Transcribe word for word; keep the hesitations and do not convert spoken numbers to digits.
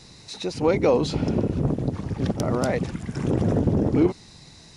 It's just the way it goes. All right. Move.